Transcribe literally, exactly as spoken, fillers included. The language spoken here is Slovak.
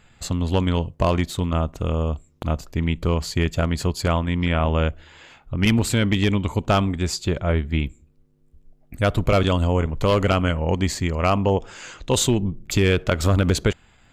som zlomil palicu nad, nad týmito sieťami sociálnymi, ale my musíme byť jednoducho tam, kde ste aj vy. Ja tu pravidelne hovorím o Telegrame, o Odyssey, o Rumble. To sú tie tzv. bezpečné